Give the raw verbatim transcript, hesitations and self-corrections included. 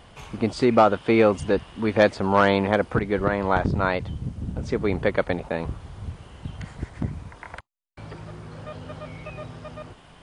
You can see by the fields that we've had some rain, had a pretty good rain last night. Let's see if we can pick up anything.